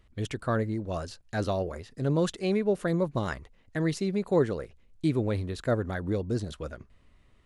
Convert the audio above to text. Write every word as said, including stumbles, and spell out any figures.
Mister Carnegie was, as always, in a most amiable frame of mind, and received me cordially, even when he discovered my real business with him.